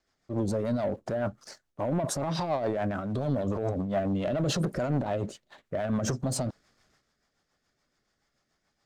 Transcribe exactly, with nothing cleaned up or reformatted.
زينا وبتاع. فهم بصراحة يعني عندهم عذرهم، يعني أنا بشوف الكلام ده عادي. يعني لما أشوف مثلا